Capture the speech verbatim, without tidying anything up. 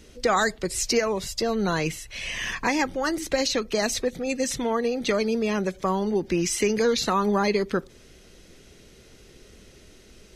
Dark, but still, still nice. I have one special guest with me this morning. Joining me on the phone will be singer, songwriter, performer,